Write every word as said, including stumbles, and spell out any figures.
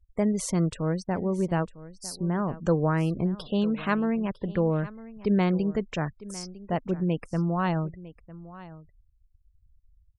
Then the centaurs that were without smelled the wine and came hammering at the door, demanding the draughts that would make them wild.